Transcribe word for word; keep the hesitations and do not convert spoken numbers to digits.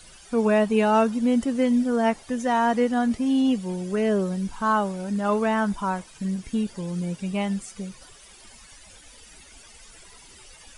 For where the argument of intellect is added unto evil will and power, no rampart can the people make against it.